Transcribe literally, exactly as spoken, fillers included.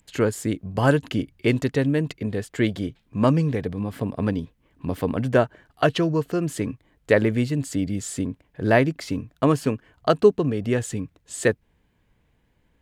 ꯇ꯭ꯔꯁꯠꯁꯤ ꯚꯥꯔꯠꯀꯤ ꯑꯦꯟꯇꯔꯇꯦꯟꯃꯦꯟꯠ ꯏꯟꯗꯁꯇ꯭ꯔꯤꯒꯤ ꯃꯃꯤꯡ ꯂꯩꯔꯕ ꯃꯐꯝ ꯑꯃꯅꯤ, ꯃꯐꯝ ꯑꯗꯨꯗ ꯑꯆꯧꯕ ꯐꯤꯜꯝꯁꯤꯡ, ꯇꯦꯂꯤꯚꯤꯖꯟ ꯁꯤꯔꯤꯖꯁꯤꯡ, ꯂꯥꯏꯔꯤꯛꯁꯤꯡ ꯑꯃꯁꯨꯡ ꯑꯇꯣꯞꯄ ꯃꯦꯗꯤꯌꯥꯁꯤꯡ ꯁꯦꯠ